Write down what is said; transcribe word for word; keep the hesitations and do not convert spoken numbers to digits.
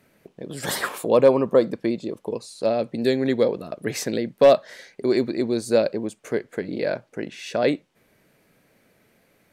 It was really awful. I don't want to break the P G, of course. Uh, I've been doing really well with that recently, but it, it, it was uh, it was pretty pretty uh, pretty shite.